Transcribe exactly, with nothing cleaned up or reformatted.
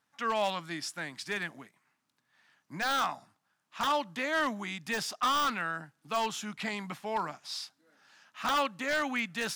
after all of these things, didn't we? Now, how dare we dishonor those who came before us? How dare we dishonor